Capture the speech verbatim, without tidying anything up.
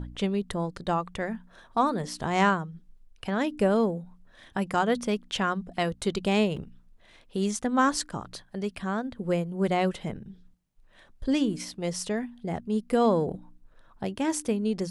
Jimmy told the doctor. Honest, I am. Can I go? I gotta take Champ out to the game. He's the mascot, and they can't win without him. Please, mister, let me go. I guess they need his